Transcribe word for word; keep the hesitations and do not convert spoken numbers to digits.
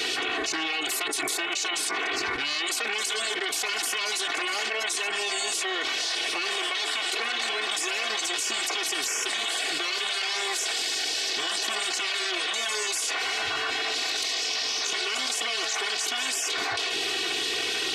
See all the fits and finishes. Uh, this one was only about five thousand kilometers. Any of these are on the market, totally redesigned. As you see, it's got some sleek body lines, multi-inch alloy wheels, tremendous amount of trunk space.